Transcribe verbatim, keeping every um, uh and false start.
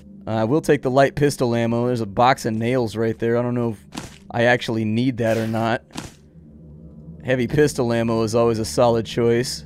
I uh, will take the light pistol ammo. There's a box of nails right there. I don't know if I actually need that or not. Heavy pistol ammo is always a solid choice.